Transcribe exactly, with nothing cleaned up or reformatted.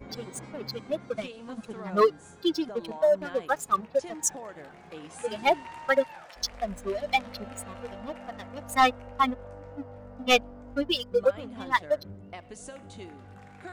Trình sẽ kể chuyện hết của Đài Phát thanh Hà Nội. Chương trình của chúng tôi đang được phát sóng trên tần số vê kép hát và được trên tần số ép em chín mươi sáu vê kép hát và tại website hà nội chấm net. Quý vị cũng có thể nghe lại các